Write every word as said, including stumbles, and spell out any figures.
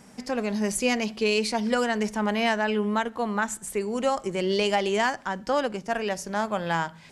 Esto lo que nos decían es que ellas logran de esta manera darle un marco más seguro y de legalidad a todo lo que está relacionado con la